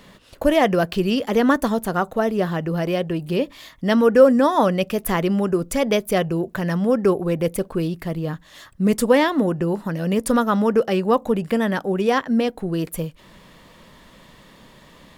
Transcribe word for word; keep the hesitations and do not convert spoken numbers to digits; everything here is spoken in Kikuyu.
Kũrĩ andũ akiri arĩa matahotaga kwaria handũ harĩ andũ aingĩ, na mũndũ no oneke tarĩ mũndũ ũtendete andũ kana mũndũ wendete kwĩikaria. Mĩtugo ya mũndũ onayo nĩ ĩtũmaga mũndũ aigua kũringana na ũrĩa mekuĩte.